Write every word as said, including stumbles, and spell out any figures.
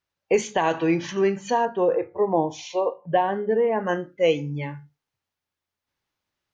È stato influenzato e promosso da Andrea Mantegna.